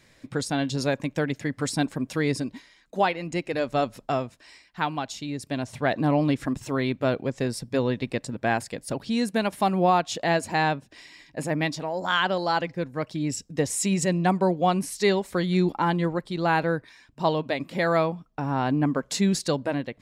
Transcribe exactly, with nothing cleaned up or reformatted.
percentages. I think thirty-three percent from three isn't quite indicative of of how much he has been a threat, not only from three, but with his ability to get to the basket. So he has been a fun watch, as have, as I mentioned, a lot, a lot of good rookies this season. Number one still for you on your rookie ladder, Paolo Banchero. Uh, number two, still Benedict